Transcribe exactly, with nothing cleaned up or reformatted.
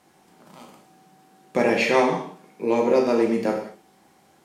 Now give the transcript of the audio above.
Per això, l'obra delimita